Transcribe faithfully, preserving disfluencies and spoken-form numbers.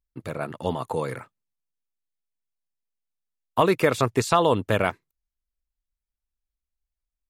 Salonperän oma koira. Alikersantti Salonperä